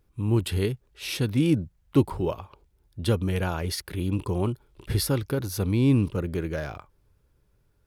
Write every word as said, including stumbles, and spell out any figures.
مجھے شدید دکھ ہوا جب میرا آئس کریم کون پھسل کر زمین پر گر گیا۔